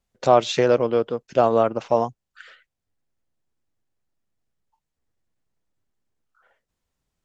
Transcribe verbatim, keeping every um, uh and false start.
tarz şeyler oluyordu pilavlarda falan.